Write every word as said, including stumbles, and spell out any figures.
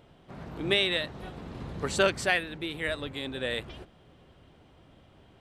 We made it. We're so excited to be here at Lagoon today.